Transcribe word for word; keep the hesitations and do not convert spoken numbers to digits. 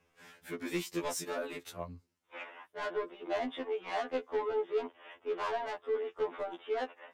für Berichte, was Sie da erlebt haben? Also die Menschen, die hergekommen sind, die waren natürlich konfrontiert